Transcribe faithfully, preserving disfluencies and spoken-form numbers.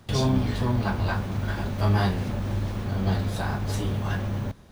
ช่วงช่วงหลังๆครับประมาณประมาณสามสี่วัน